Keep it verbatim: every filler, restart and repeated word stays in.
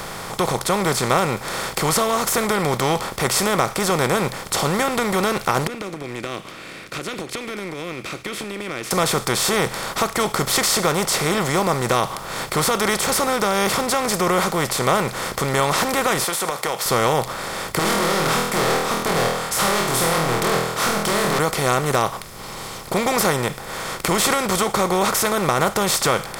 또 걱정되지만 교사와 학생들 모두 백신을 맞기 전에는 전면 등교는 안 된다고 봅니다. 가장 걱정되는 건 박 교수님이 말씀하셨듯이 학교 급식 시간이 제일 위험합니다. 교사들이 최선을 다해 현장 지도를 하고 있지만 분명 한계가 있을 수밖에 없어요. 교육은 학교, 학부모, 사회 구성원 모두 함께 노력해야 합니다. 공공사이 님, 교실은 부족하고 학생은 많았던 시절,